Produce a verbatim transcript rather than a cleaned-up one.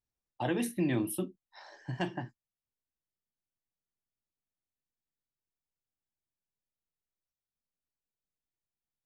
Arabesk dinliyor musun?